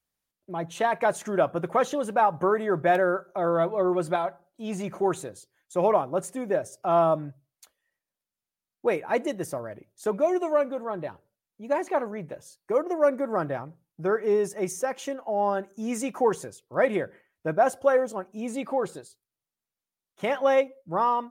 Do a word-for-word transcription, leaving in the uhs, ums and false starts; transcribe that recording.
My chat got screwed up, but the question was about birdie or better, or, or was about easy courses. So hold on, let's do this. Um, wait, I did this already. So go to the Run Good Rundown. You guys got to read this. Go to the Run Good Rundown. There is a section on easy courses right here. The best players on easy courses. Cantlay, Rahm,